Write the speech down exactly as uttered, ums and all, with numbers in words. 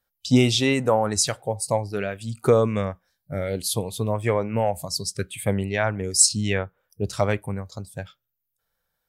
piégé dans les circonstances de la vie comme euh, son, son environnement, enfin son statut familial, mais aussi euh, le travail qu'on est en train de faire.